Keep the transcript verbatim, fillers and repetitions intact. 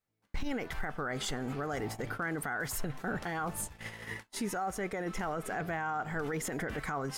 panicked preparation related to the coronavirus in her house. She's also going to tell us about her recent trip to College